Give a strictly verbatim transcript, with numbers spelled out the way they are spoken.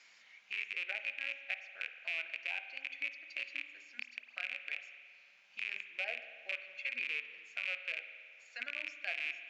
He is a recognized expert on adapting transportation systems to climate risk. He has led or contributed in some of the seminal studies